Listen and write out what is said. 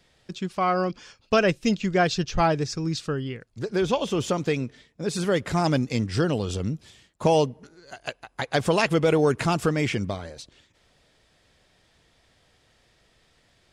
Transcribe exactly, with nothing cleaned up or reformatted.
that you fire him, but I think you guys should try this at least for a year. There's also something, and this is very common in journalism, called, I, I, for lack of a better word, confirmation bias.